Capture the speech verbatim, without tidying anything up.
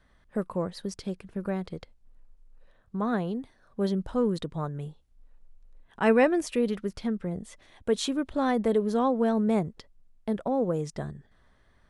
Her course was taken for granted. Mine was imposed upon me. I remonstrated with Temperance, but she replied that it was all well meant, and always done.